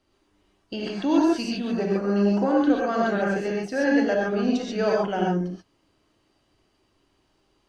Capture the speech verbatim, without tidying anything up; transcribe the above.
Il tour si chiude con un incontro contro la selezione della provincia di Auckland.